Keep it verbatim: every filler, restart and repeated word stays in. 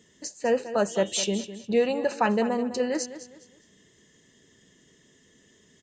self perception during the fundamentalist